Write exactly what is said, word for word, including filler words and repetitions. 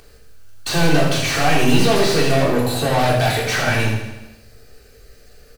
turned up to training. He's obviously not required back at training.